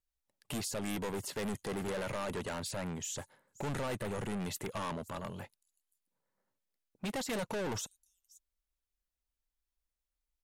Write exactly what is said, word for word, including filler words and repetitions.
Kissa Liibovits venytteli vielä raajojaan sängyssä, kun Raita jo rynnisti aamupalalle. Mitä siellä koulussa?